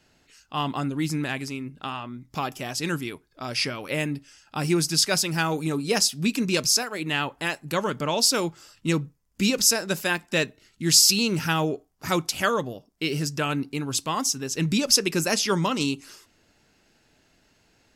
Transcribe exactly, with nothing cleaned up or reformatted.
Um, on the Reason Magazine um, podcast interview uh, show. And uh, he was discussing how, you know, yes, we can be upset right now at government, but also, you know, be upset at the fact that you're seeing how how terrible it has done in response to this, and be upset because that's your money